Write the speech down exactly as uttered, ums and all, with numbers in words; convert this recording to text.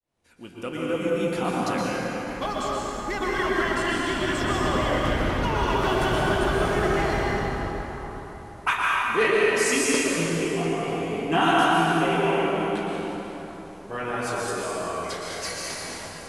With W W E commentary. Folks, we have a real grand stand in this rumble here. This is not